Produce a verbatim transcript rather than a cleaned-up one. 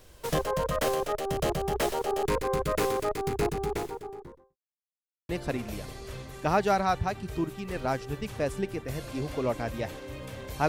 ने खरीद लिया। कहा जा रहा था कि तुर्की ने राजनीतिक फैसले के तहत गेहूं को लौटा दिया है।